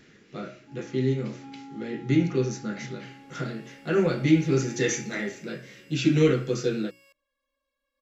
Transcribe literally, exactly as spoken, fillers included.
but the feeling of like being close is nice. Like I, I don't know what being close is just nice. Like you should know the person. Like